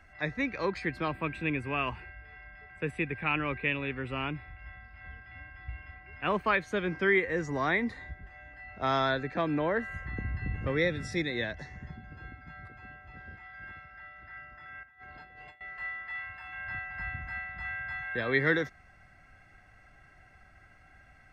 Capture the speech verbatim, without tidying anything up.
I think Oak Street's malfunctioning as well. So I see the Conrail cantilevers on. L five seven three is lined uh, to come north, but we haven't seen it yet. Yeah, we heard it.